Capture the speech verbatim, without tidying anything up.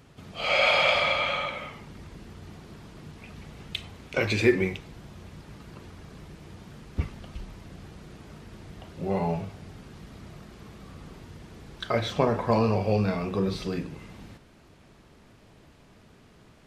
That just hit me. Whoa. I just want to crawl in a hole now and go to sleep.